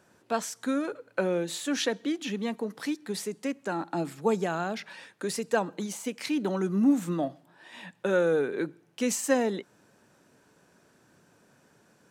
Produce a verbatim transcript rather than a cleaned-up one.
parce que euh, ce chapitre, j'ai bien compris que c'était un, un voyage, que c'est un, il s'écrit dans le mouvement. Euh, Kessel